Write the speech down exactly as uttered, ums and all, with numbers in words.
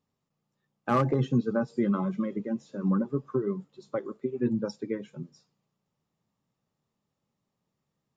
Allegations of espionage made against him were never proved despite repeated investigations.